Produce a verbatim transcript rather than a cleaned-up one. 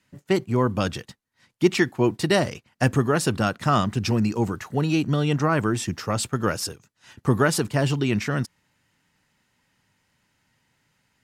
fit your budget. Get your quote today at Progressive dot com to join the over twenty-eight million drivers who trust Progressive. Progressive Casualty Insurance.